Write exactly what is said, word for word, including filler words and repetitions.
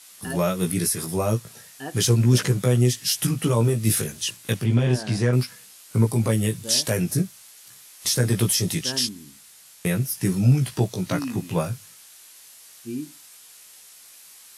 revelado, a vir a ser revelado, mas são duas campanhas estruturalmente diferentes. A primeira, se quisermos, é uma campanha distante, distante em todos os sentidos. Distante, teve muito pouco contacto popular.